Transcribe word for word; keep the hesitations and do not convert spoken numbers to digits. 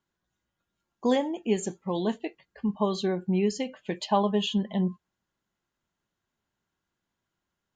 Glynn is a prolific composer of music for television and film.